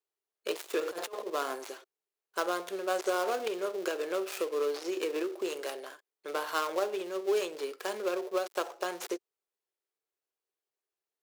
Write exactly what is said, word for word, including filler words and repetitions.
Ekicweka ky'okubanza abantu nibazaarwa baine obugabe n'obushoborozi ebirikwingana nibahangwa baine obwengye kandi barikubaasa kutandika